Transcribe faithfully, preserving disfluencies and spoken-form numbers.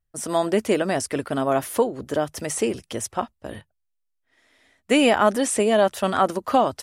som om det till och med skulle kunna vara fodrat med silkespapper. Det är adresserat från advokat